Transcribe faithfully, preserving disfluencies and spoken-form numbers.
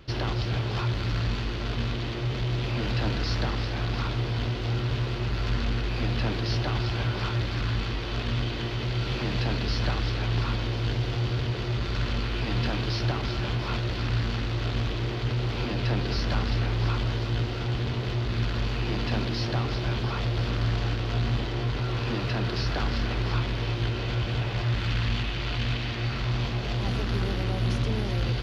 Stop that clock. You intend to stop that clock. You intend to stop that clock. You intend to stop that clock. You intend to stop that clock. You intend to stop that clock. You intend to stop that clock. You intend to stop that clock. I think you really overstimulated.